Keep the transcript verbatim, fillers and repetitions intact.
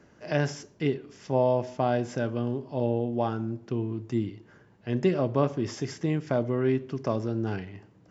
S eight four five seven O one two D and date of birth is sixteen February two thousand nine